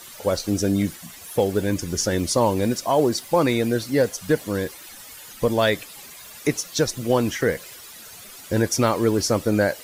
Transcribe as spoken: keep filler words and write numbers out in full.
questions and you fold it into the same song. And it's always funny, and there's, yeah, it's different, but like, it's just one trick. And it's not really something that